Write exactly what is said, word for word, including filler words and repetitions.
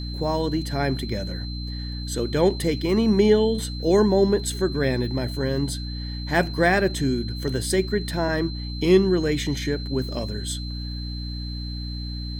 quality time together. So don't take any meals or moments for granted, my friends. Have gratitude for the sacred time in relationship with others.